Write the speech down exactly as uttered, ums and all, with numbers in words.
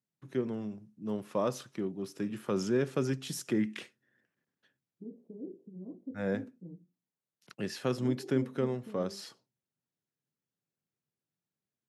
O que eu não, não faço, que eu gostei de fazer, é fazer cheesecake. Cheesecake? Nossa, É, chique. esse faz muito Nunca tempo que eu não fiz isso. faço.